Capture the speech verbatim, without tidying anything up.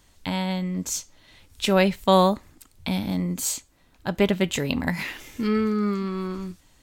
and joyful and a bit of a dreamer. Mm.